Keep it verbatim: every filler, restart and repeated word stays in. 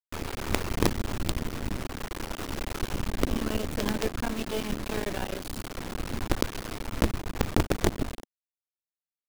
Anyway, it's another crummy day in paradise.